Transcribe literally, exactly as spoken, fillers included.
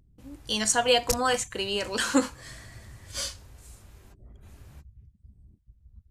y no sabría cómo describirlo.